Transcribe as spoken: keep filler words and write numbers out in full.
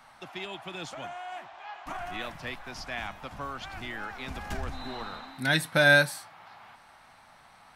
The field for this one. He'll take the snap, the first here in the fourth quarter. Nice pass.